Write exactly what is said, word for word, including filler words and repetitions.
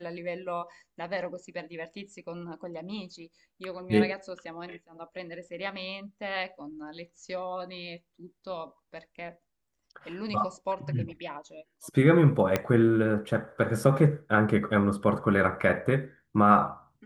a livello davvero così per divertirsi con, con gli amici. Io col mio Sì. ragazzo stiamo iniziando a prendere seriamente, con lezioni e tutto, perché è l'unico Ma sport che mi piace, ecco. spiegami un po', è quel, cioè, perché so che anche è uno sport con le racchette, ma